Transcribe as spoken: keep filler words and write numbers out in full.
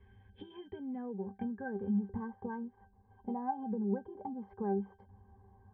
He has been noble and good in his past life, and I have been wicked and disgraced.